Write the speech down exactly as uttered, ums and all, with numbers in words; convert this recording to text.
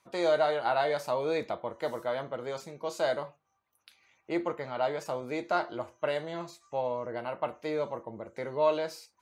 partido era Arabia Saudita. ¿Por qué? Porque habían perdido cinco cero y porque en Arabia Saudita los premios por ganar partido, por convertir goles,